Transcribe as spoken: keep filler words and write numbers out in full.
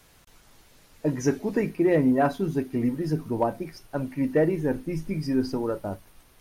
Executa i crea enllaços d'equilibris acrobàtics amb criteris artístics i de seguretat.